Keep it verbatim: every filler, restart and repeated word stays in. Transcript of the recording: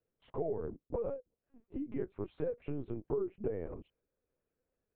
scoring, but he gets receptions and first downs.